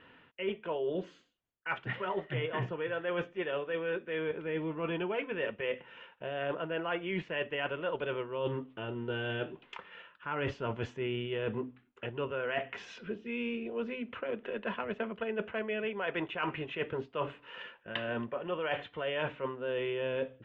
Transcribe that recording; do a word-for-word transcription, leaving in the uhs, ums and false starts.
eight goals after twelve games or something, and there was, you know, they were they were they were running away with it a bit, um, and then like you said, they had a little bit of a run, and um, Harris obviously. Um, Another ex, was he, was he, did Harris ever play in the Premier League? Might have been Championship and stuff, um, but another ex-player from the uh,